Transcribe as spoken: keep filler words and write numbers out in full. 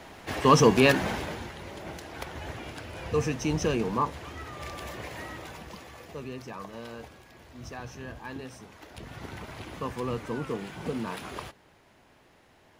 左手边都是金色泳帽。特别讲的以下是 Ines 克服了种种困难，